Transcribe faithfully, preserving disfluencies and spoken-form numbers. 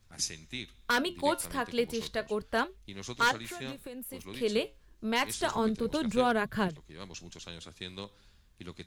আমি কোচ থাকলে চেষ্টা করতাম আল্ট্রা ডিফেন্সিভ খেলে ম্যাচটা অন্তত ড্র রাখার।